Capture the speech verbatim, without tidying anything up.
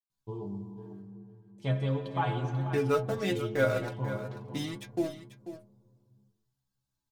Pô, que é até outro país, né? Não Exatamente, sei, cara. pô. E, tipo,